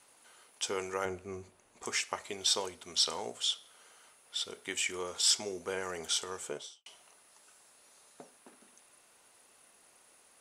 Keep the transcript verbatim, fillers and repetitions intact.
turned round and pushed back inside themselves, so it gives you a small bearing surface.